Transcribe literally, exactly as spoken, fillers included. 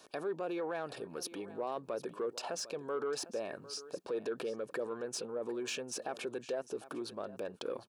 Everybody around him was being robbed by the grotesque and murderous bands that played their game of governments and revolutions after the death of Guzman Bento.